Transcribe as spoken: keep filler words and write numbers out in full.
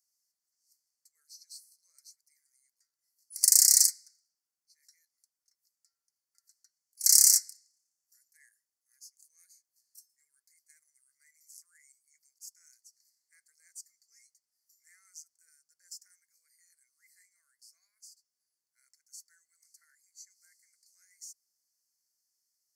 to where it's just flush with the end of the U-bolt. Check it. Right there, nice and flush. You'll repeat that on the remaining three U-bolt studs. After that's complete, now is the, the best time to go ahead and rehang our exhaust, uh, put the spare wheel and tire heat shield back into place.